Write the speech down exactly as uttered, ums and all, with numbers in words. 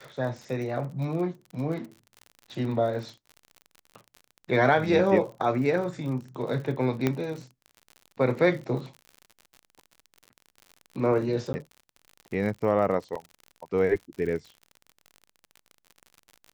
O sea, sería muy, muy chimba eso. Llegar a viejo, a viejo sin, este, con los dientes perfectos. Una belleza. Tienes toda la razón. No te voy a discutir eso.